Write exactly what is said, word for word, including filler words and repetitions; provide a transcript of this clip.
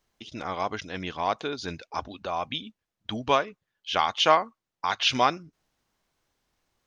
Vereinigten Arabischen Emirate sind Abu Dhabi, Dubai, Shardscha, Adschman